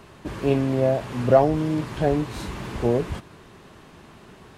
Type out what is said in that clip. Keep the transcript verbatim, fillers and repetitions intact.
In a brown trench coat.